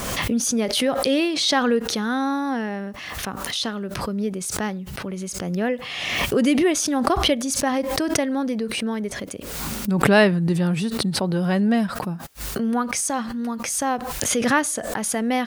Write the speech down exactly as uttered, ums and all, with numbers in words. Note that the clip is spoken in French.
une signature. Et Charles Quint, euh, enfin Charles Ier d'Espagne pour les Espagnols. Au début, elle signe encore, puis elle disparaît totalement des documents et des traités. Donc là, elle devient juste une sorte de reine-mère, quoi. Moins que ça, moins que ça. C'est grâce à sa mère